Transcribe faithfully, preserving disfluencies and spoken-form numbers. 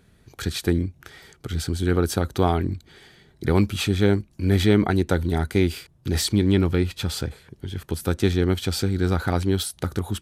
k přečtení, protože si myslím, že je velice aktuální, kde on píše, že nežijeme ani tak v nějakých nesmírně nových časech. Že v podstatě žijeme v časech, kde zacházíme tak trochu s